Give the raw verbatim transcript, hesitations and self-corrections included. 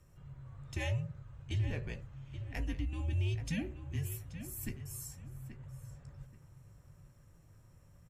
ten, eleven, and the denominator is six.